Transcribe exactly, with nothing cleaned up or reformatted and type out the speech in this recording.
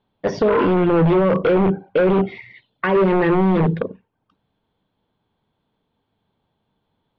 y murió en el allanamiento.